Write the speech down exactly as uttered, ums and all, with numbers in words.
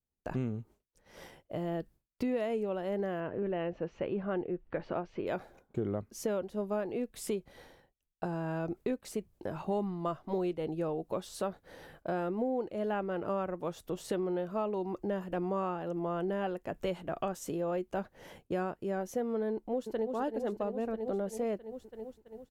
Mm. Työ ei ole enää yleensä se ihan ykkösasia. Kyllä. Se on, se on vain yksi, ää, yksi homma muiden joukossa. Ää, muun elämän arvostus, semmoinen halu nähdä maailmaa, nälkä, tehdä asioita. Ja, ja semmoinen musta, musta niin kuin aikaisempaan verrattuna se, että